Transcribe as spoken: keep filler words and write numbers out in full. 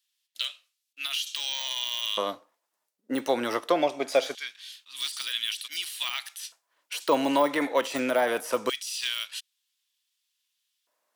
Да? На что... Не помню уже кто, может быть, Саша... Ты... Вы сказали мне, что не факт. Что многим очень нравится быть...